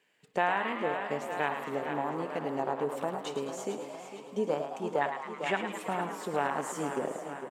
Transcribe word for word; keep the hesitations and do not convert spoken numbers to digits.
L'Orchestra Filarmonica della Radio Francese, diretti da Jean-François Ziegler.